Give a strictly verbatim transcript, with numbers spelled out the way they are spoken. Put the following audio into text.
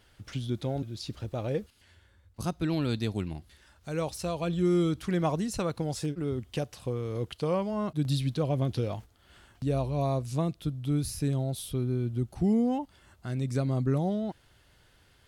plus de temps de s'y préparer. Rappelons le déroulement. Alors ça aura lieu tous les mardis, ça va commencer le quatre octobre de dix-huit heures à vingt heures. Il y aura vingt-deux séances de cours, un examen blanc.